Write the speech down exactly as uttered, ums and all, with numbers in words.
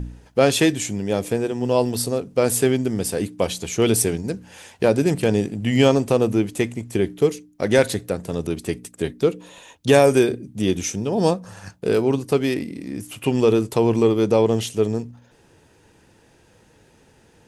Ben şey düşündüm, yani Fener'in bunu almasına ben sevindim mesela ilk başta. Şöyle sevindim. Ya dedim ki hani dünyanın tanıdığı bir teknik direktör, ha, gerçekten tanıdığı bir teknik direktör geldi diye düşündüm ama e, burada tabii tutumları, tavırları ve davranışlarının